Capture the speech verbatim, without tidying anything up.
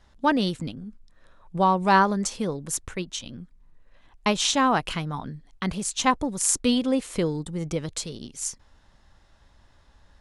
One evening, while Rowland Hill was preaching, a shower came on, and his chapel was speedily filled with devotees.